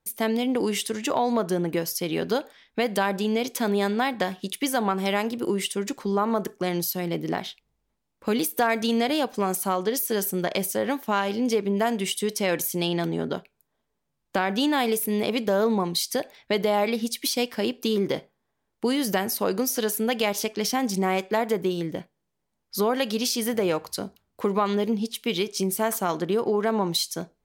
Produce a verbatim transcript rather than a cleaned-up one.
sistemlerin de uyuşturucu olmadığını gösteriyordu ve Dardenne'leri tanıyanlar da hiçbir zaman herhangi bir uyuşturucu kullanmadıklarını söylediler. Polis Dardenne'lere yapılan saldırı sırasında esrarın failin cebinden düştüğü teorisine inanıyordu. Dardenne ailesinin evi dağılmamıştı ve değerli hiçbir şey kayıp değildi. Bu yüzden soygun sırasında gerçekleşen cinayetler de değildi. Zorla giriş izi de yoktu. Kurbanların hiçbiri cinsel saldırıya uğramamıştı.